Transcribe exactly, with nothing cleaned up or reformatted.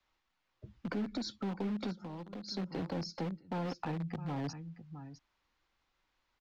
Goethes berühmte Worte sind in das Denkmal eingemeißelt.